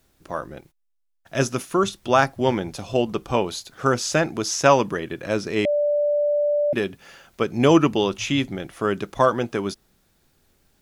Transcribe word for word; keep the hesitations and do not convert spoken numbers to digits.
Department. As the first black woman to hold the post, her ascent was celebrated as a but notable achievement for a department that was